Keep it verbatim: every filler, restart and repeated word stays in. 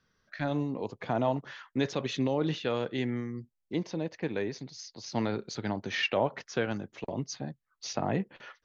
kann oder keine Ahnung. Und jetzt habe ich neulich ja im Internet gelesen, dass das so eine sogenannte stark zerrende Pflanze sei.